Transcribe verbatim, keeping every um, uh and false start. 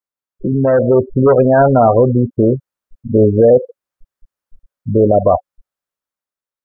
Il n'avait plus rien à redouter des êtres de là-bas.